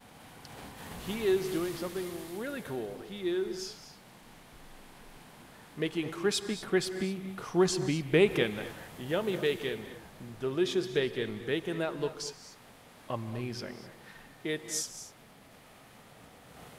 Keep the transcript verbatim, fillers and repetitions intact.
he is doing something really cool. He is making crispy, crispy, crispy bacon. Yummy bacon, delicious bacon, bacon that looks amazing. It's